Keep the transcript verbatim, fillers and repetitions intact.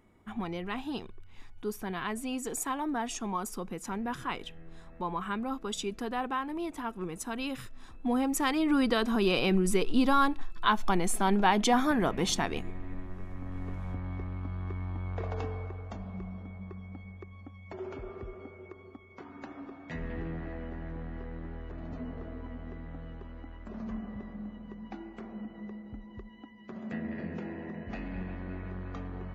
الرحمن الرحیم. دوستان عزیز، سلام بر شما، صبحتان بخیر. با ما همراه باشید تا در برنامه تقویم تاریخ مهمترین رویدادهای امروز ایران، افغانستان و جهان را بشنویم.